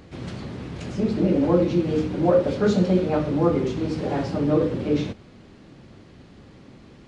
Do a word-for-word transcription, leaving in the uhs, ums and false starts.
It seems to me the mortgagee needs, the, mor the person taking out the mortgage needs to have some notification.